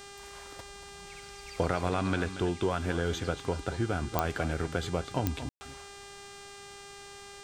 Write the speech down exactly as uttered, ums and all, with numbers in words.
Oravalammelle tultuaan he löysivät kohta hyvän paikan ja rupesivat onkimaan.